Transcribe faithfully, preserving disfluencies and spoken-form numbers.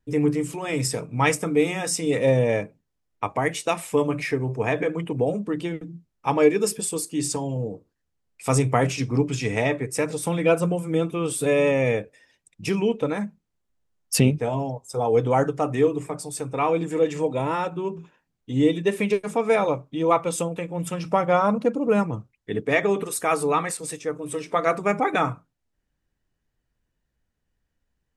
tem muita influência, mas também, assim, é, a parte da fama que chegou pro rap é muito bom, porque a maioria das pessoas que são, que fazem parte de grupos de rap, etcétera, são ligadas a movimentos, é, de luta, né? Sim, Então, sei lá, o Eduardo Tadeu, do Facção Central, ele virou advogado e ele defende a favela. E a pessoa não tem condição de pagar, não tem problema. Ele pega outros casos lá, mas se você tiver condição de pagar, tu vai pagar.